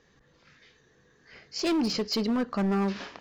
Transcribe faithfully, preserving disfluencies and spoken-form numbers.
семьдесят седьмой канал